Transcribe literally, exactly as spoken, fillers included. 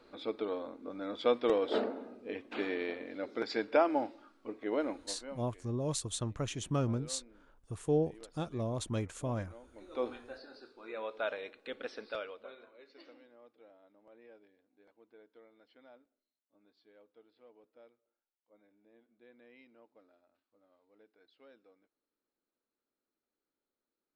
nosotros, donde nosotros este, nos presentamos, porque bueno. After the loss of some precious moments, the fort at last made fire. ¿Qué presentaba el votar? Esa también es otra anomalía de, de la Junta Electoral Nacional, donde se autorizó a votar con el D N I, no con la, con la boleta de sueldo, donde